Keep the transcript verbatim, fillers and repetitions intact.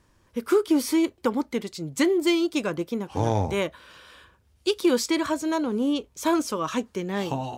え空気薄いって思ってるうちに全然息ができなくなって、はあ、息をしてるはずなのに酸素が入ってない